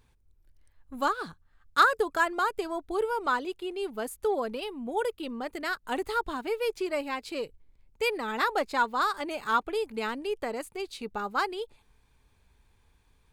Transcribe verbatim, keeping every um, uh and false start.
વાહ! આ દુકાનમાં તેઓ પૂર્વ માલિકીની વસ્તુઓને મૂળ કિંમતના અડધા ભાવે વેચી રહ્યા છે. તે નાણાં બચાવવા અને આપણી જ્ઞાનની તરસને છીપાવવાની